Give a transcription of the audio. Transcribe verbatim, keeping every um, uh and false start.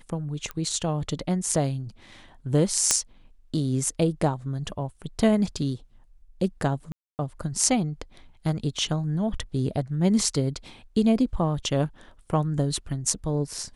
from which we started and saying, this is a government of fraternity, a government of consent, and it shall not be administered in a departure from those principles.